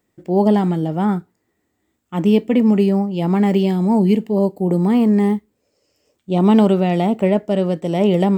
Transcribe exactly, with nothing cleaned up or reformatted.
போகலாம் அல்லவா? அது எப்படி முடியும்? யமன் அறியாமல் உயிர் போகக்கூடுமா என்ன? யமன் ஒருவேளை கிழப்பருவத்தில் இளம்